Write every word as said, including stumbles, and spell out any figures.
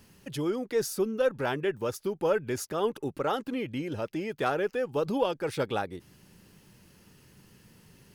જોયું કે સુંદર બ્રાન્ડેડ વસ્તુ પર ડિસ્કાઉન્ટ ઉપરાંતની ડીલ હતી ત્યારે તે વધુ આકર્ષક લાગી.